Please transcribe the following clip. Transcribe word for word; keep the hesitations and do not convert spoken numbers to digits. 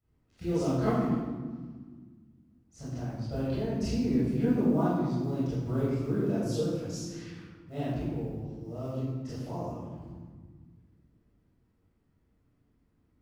feels uncomfortable sometimes. But I guarantee you, if you're the one who's willing to break through that surface, man, people love to follow.